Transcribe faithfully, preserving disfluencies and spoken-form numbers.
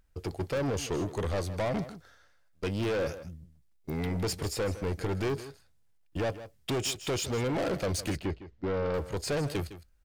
таку тему, що Укргазбанк дає безпроцентний кредит. Я точ, точно не маю там скільки е, процентів,